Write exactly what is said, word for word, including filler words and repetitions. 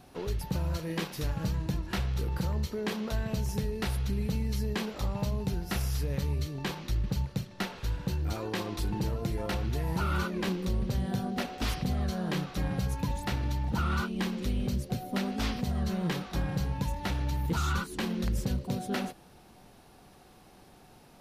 Oh, it's party time. The compromise is pleasing all the same. I want to know your name. Go round at this paradise, catch them playing dreams before your very eyes. Fishes swim in circles, lost.